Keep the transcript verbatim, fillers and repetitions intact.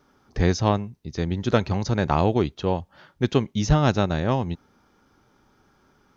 대선 이제 민주당 경선에 나오고 있죠. 근데 좀 이상하잖아요.